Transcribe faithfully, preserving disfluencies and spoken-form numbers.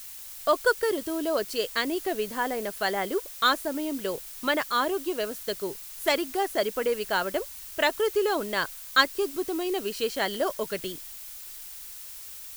ఒక్కొక్క ఋతువులో వచ్చే అనేక విధాలైన ఫలాలు ఆ సమయంలో మన ఆరోగ్య వ్యవస్థకు సరిగ్గా సరిపడేవి కావటం ప్రకృతిలో ఉన్న అత్యద్భుతమైన విశేషాలలో ఒకటి.